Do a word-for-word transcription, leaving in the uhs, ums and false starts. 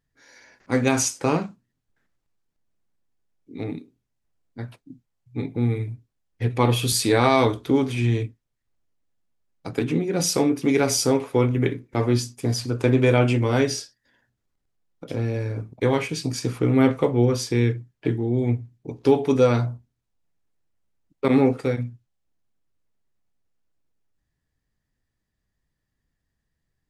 A gastar um, um, um reparo social, tudo de até de imigração, muita imigração que foi liber- talvez tenha sido até liberal demais. Eu acho assim que você foi numa época boa, você pegou o topo da, da montanha.